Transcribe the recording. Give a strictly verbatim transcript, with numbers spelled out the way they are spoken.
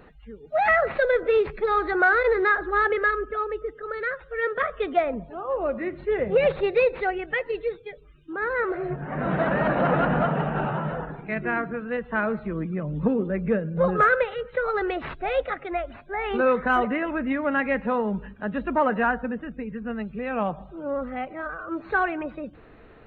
Well, some of these clothes are mine, and that's why my mum told me to come and ask for them back again. Oh, did she? Yes, she did, so you better just... Uh, Mum. Get out of this house, you young hooligan. Well, Mum, it's all a mistake. I can explain. Look, I'll deal with you when I get home. Now, just apologize to Missus Peters and then clear off. Oh, heck, I'm sorry, Missus